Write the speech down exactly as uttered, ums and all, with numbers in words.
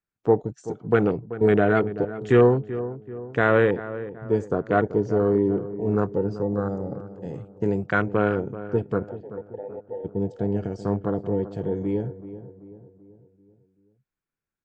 Poco, ex- bueno, mirar, acto- yo cabe destacar que soy una persona eh, que le encanta despertar temprano por alguna extraña razón para aprovechar el día.